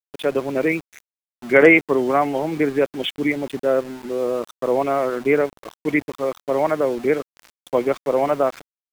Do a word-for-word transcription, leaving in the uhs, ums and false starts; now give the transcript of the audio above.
چې د هنري ګړۍ پروګرام هم ډېر زیات مشهور یم چې دا خپرونه ډېره ښکلې خپرونه ده او ډېر خوږه خپرونه ده.